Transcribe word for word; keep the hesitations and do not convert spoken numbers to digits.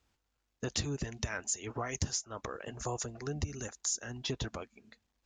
The two then dance a riotous number involving Lindy lifts and jitterbugging.